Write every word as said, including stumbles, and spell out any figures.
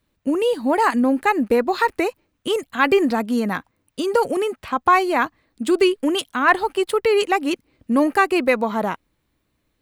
ᱩᱱᱤ ᱦᱚᱲᱟᱜ ᱱᱚᱝᱠᱟᱱ ᱵᱮᱣᱦᱟᱨ ᱛᱮ ᱤᱧ ᱟᱹᱰᱤᱧ ᱨᱟᱹᱜᱤᱭᱮᱱᱟ ᱾ ᱤᱧ ᱫᱚ ᱩᱱᱤᱧ ᱛᱷᱟᱯᱟᱭᱮᱭᱟ ᱡᱩᱫᱤ ᱩᱱᱤ ᱟᱨᱦᱚᱸ ᱠᱤᱪᱷᱩ ᱴᱤᱲᱤᱡ ᱞᱟᱹᱜᱤᱫ ᱱᱚᱝᱠᱟ ᱜᱮᱭ ᱵᱮᱣᱦᱟᱨᱟ ᱾